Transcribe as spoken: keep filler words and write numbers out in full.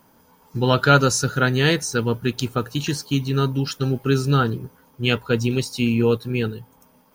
Блокада сохраняется вопреки фактически единодушному признанию необходимости ее отмены.